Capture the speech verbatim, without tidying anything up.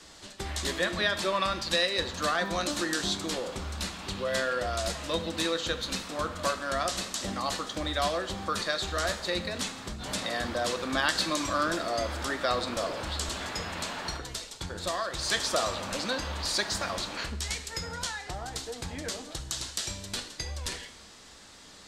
The event we have going on today is Drive One for Your School. It's where uh, local dealerships and Ford partner up and offer twenty dollars per test drive taken, and uh, with a maximum earn of three thousand dollars. Sorry, six thousand dollars, isn't it? six thousand dollars.